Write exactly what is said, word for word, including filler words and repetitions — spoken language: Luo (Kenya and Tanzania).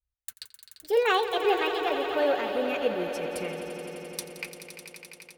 Julai e dwe ma igagi koyo ahinya e dweche te.